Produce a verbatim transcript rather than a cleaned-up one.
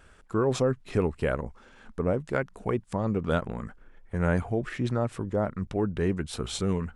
Girls are kittle cattle, but I've got quite fond of that one, and I hope she's not forgotten poor David so soon.